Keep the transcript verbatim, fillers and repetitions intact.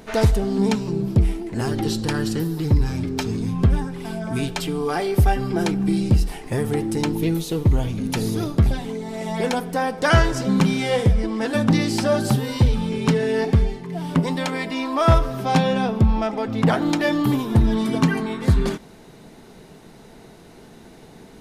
That to me, like the stars in the night, yeah. With you I find my peace, everything feels so bright, yeah. You love that dance in the air, your melody so sweet, yeah. In the rhythm of our love, my body done them me.